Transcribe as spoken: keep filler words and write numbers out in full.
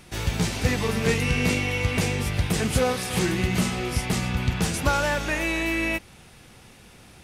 People's knees and trucks, trees. Smile at me.